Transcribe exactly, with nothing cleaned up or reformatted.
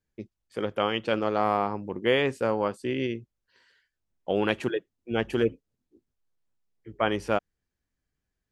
y se lo estaban echando a las hamburguesas o así, o una chuleta, una chuleta empanizada.